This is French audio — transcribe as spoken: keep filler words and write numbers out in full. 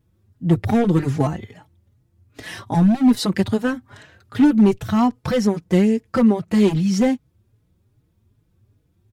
de prendre le voile. En mille neuf cent quatre-vingts, Claude Métras présentait, commentait et lisait